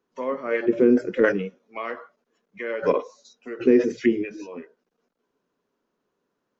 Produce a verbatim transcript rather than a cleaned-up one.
Thor hired defense attorney Mark Geragos to replace his previous lawyer.